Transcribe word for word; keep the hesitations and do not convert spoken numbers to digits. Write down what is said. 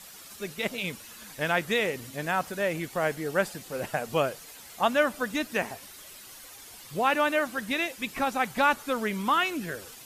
the game. And I did. And now today he'd probably be arrested for that. But I'll never forget that. Why do I never forget it? Because I got the reminder.